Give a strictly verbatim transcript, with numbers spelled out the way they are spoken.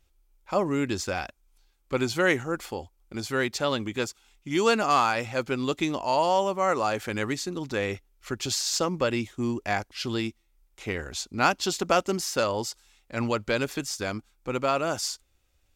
How rude is that? But it's very hurtful and it's very telling, because you and I have been looking all of our life and every single day for just somebody who actually cares, not just about themselves and what benefits them, but about us.